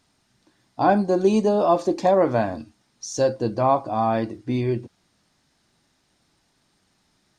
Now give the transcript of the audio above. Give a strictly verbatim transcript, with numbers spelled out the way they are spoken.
"I'm the leader of the caravan," said the dark-eyed beard.